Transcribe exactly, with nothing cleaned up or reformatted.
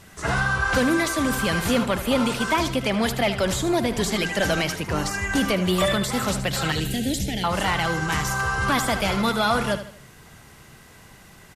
Con una solución cien por ciento digital que te muestra el consumo de tus electrodomésticos y te envía consejos personalizados para ahorrar aún más. Pásate al modo ahorro